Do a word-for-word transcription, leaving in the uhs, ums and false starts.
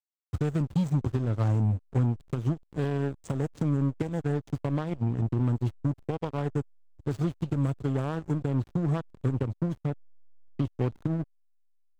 Präventivenbrille rein und versucht, äh, Verletzungen generell zu vermeiden, indem man sich gut vorbereitet, das richtige Material unterm Schuh hat, unterm Fuß hat, Stichwort Schuh,